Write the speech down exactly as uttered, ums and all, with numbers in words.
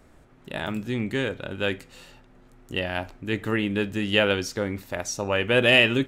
Yeah, I'm doing good. I, like, yeah, the green, the, the yellow is going fast away. But hey, look